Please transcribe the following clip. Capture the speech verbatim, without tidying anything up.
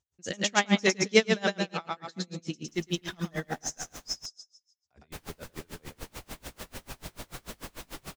and trying to give them the opportunity to become their best selves.